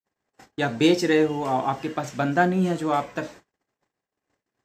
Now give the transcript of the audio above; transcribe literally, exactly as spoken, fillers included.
या बेच रहे हो, आपके पास बंदा नहीं है जो आप तक